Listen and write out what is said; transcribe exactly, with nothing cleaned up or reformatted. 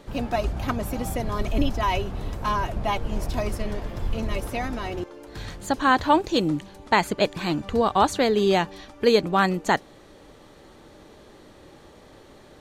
Can become a citizen on any day uh, that is chosen in those ceremonies. สภาท้องถิ่นแปดสิบเอ็ดแห่งทั่วออสเตรเลียเปลี่ยนวันจัด